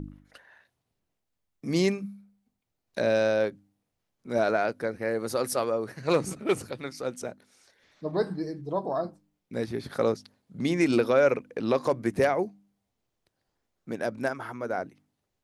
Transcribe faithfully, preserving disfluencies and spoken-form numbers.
مين آه... لا لا كان كان هيبقى سؤال صعب قوي. خلاص خلاص خلينا في سؤال سهل. طب ادي اضربه عادي. ماشي ماشي خلاص. مين اللي غير اللقب بتاعه من ابناء محمد علي؟